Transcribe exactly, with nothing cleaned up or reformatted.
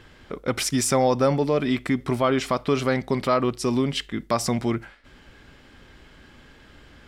a perseguição ao Dumbledore e que por vários fatores vai encontrar outros alunos que passam por